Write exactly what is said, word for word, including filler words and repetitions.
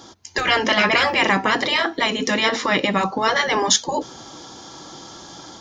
Durante la Gran Guerra Patria, la editorial fue evacuada de Moscú.